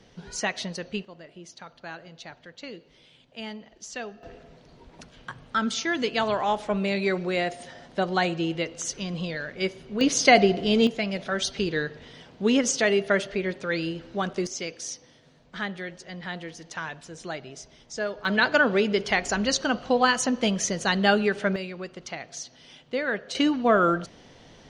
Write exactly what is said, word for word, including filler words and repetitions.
sections of people that he's talked about in chapter two. And so I'm sure that y'all are all familiar with the lady that's in here. If we've studied anything in First Peter, we have studied First Peter three, one through six, hundreds and hundreds of times as ladies. So I'm not going to read the text. I'm just going to pull out some things since I know you're familiar with the text. There are two words